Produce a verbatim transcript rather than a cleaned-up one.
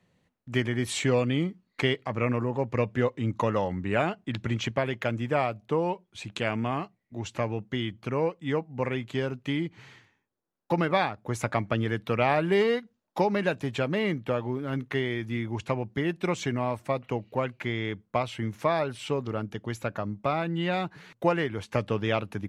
delle elezioni che avranno luogo proprio in Colombia. Il principale candidato si chiama Gustavo Petro. Io vorrei chiederti come va questa campagna elettorale, come l'atteggiamento anche di Gustavo Petro, se non ha fatto qualche passo in falso durante questa campagna, qual è lo stato di arte di